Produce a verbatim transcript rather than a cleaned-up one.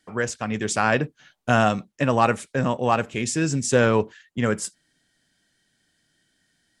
risk on either side um, in a lot of in a lot of cases. And so, you know, it's